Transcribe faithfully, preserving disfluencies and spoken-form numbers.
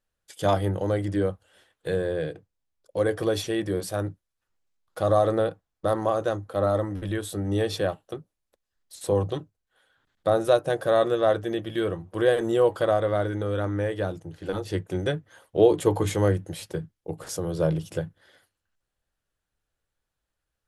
Kahin ona gidiyor. Ee, Oracle'a şey diyor, sen kararını, ben madem kararımı biliyorsun niye şey yaptın? Sordum. Ben zaten kararını verdiğini biliyorum. Buraya niye o kararı verdiğini öğrenmeye geldin filan şeklinde. O çok hoşuma gitmişti. O kısım özellikle.